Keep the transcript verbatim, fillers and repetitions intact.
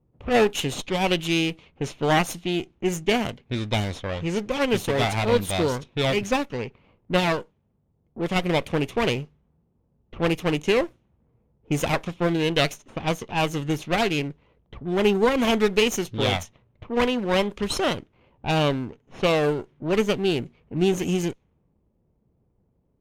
approach, his strategy, his philosophy is dead. He's a dinosaur. He's a dinosaur. It's old school. Yep. Exactly. Now, we're talking about twenty twenty. twenty twenty-two, he's outperforming the index as, as of this writing, twenty-one hundred basis points, yeah. twenty-one percent. Um, so what does that mean? It means that he's